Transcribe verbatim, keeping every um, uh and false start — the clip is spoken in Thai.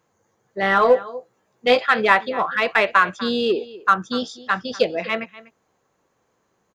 แล้วได้ทานยาที่หมอให้ไปตามที่ตามที่ตามที่เขียนไว้ให้ไหม